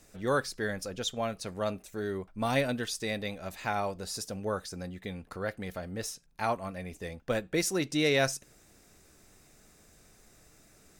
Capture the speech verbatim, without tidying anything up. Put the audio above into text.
your experience, I just wanted to run through my understanding of how the system works, and then you can correct me if I miss out on anything. But basically, D A S